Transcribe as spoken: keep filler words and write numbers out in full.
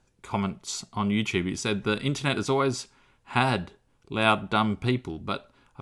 comments on YouTube. He said, the internet has always had loud, dumb people, but I